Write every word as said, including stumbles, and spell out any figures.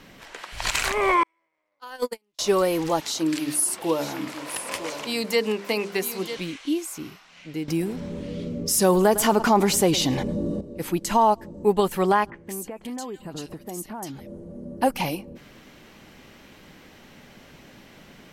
I'll enjoy watching you squirm. You didn't think this would be easy, did you? So let's have a conversation. If we talk, we'll both relax and get to know each other at the same time. Okay.